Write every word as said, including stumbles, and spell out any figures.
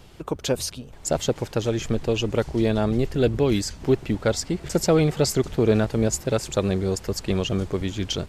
Kopczewski. Zawsze powtarzaliśmy to, że brakuje nam nie tyle boisk, płyt piłkarskich, co całej infrastruktury. Natomiast teraz w Czarnej Białostockiej możemy powiedzieć, że